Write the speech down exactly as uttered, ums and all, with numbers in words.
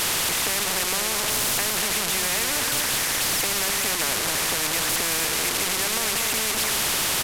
c'est vraiment individuel et national. Ça veut dire que, évidemment, ici,